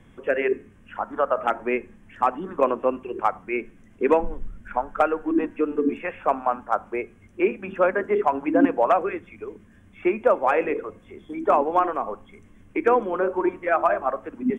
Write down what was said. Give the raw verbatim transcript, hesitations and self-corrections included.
প্রচারের স্বাধীনতা থাকবে, স্বাধীন গণতন্ত্র থাকবে এবং সংখ্যালঘুদের জন্য বিশেষ সম্মান থাকবে, এই বিষয়টা যে সংবিধানে বলা হয়েছিল সেইটা ভায়োলেট হচ্ছে, সেইটা অবমাননা হচ্ছে, এটাও মনে করিয়ে দেওয়া হয় ভারতের বিদেশ